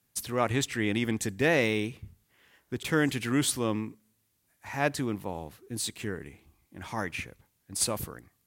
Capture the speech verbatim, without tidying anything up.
throughout history, and even today, the turn to Jerusalem had to involve insecurity and hardship and suffering